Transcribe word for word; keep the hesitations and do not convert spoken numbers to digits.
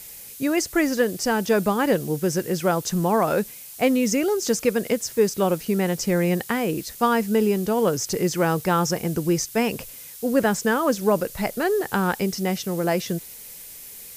U S President uh, Joe Biden will visit Israel tomorrow, and New Zealand's just given its first lot of humanitarian aid, five million dollars to Israel, Gaza and the West Bank. Well, with us now is Robert Patman, uh, International Relations.